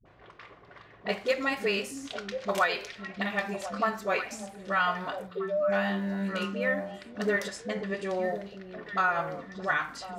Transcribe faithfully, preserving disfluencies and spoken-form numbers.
I give my face a wipe, and I have these cleanse wipes from uh, Napier, and they're just individual um, wrapped